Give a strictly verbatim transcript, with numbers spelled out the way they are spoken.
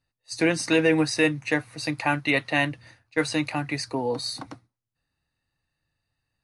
Students living within Jefferson County attend Jefferson County Schools.